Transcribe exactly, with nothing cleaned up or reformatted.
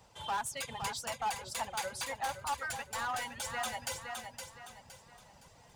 plastic, and initially I thought it was kind of roasted out of copper, but now I understand that